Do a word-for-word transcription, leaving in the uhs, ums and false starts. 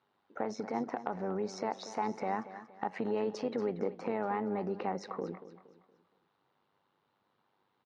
President of a research center affiliated with the Tehran Medical School.